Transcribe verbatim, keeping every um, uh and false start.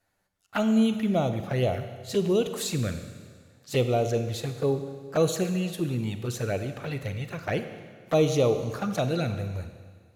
आंनि बिमा-बिफाया जोबोद खुसिमोन जेब्ला जों बिसोरखौ गावसोरनि जुलिनि बोसोरारि फालिथायनि थाखाय बायजोआव ओंखाम जानो लांदोंमोन।